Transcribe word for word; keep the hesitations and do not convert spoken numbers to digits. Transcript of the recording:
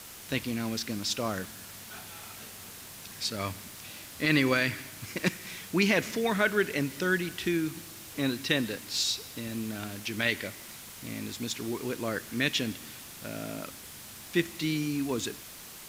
thinking I was going to starve. So anyway, we had four hundred thirty-two in attendance in uh, Jamaica. And as Mister Whitlark mentioned, uh, fifty, what was it,